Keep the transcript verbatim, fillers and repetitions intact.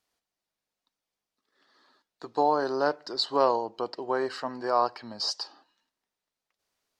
The boy leapt as well, but away from the alchemist.